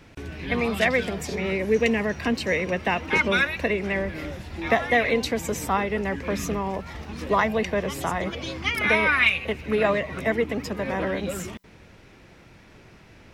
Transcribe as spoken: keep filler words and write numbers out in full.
It means everything to me. We would never have a country without people putting their their interests aside and their personal livelihood aside. They, it, we owe it, everything to the veterans.